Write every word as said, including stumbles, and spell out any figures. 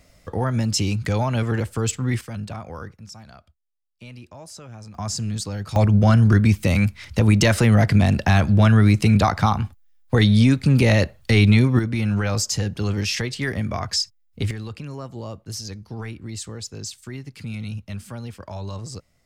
or a mentee, go on over to first ruby friend dot org and sign up. Andy also has an awesome newsletter called One Ruby Thing that we definitely recommend at one ruby thing dot com, where you can get a new Ruby and Rails tip delivered straight to your inbox. If you're looking to level up, this is a great resource that is free to the community and friendly for all levels